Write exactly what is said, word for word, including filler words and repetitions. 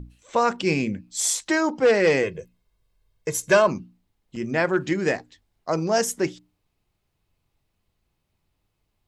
fucking stupid. It's dumb. You never do that unless the